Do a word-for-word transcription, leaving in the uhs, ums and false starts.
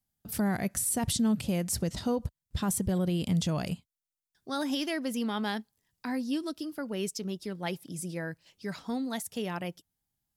for our exceptional kids with hope, possibility, and joy. Well, hey there, busy mama. Are you looking for ways to make your life easier, your home less chaotic,